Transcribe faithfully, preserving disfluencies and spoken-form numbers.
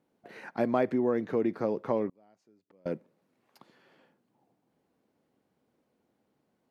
I might be wearing Cody colored glasses, but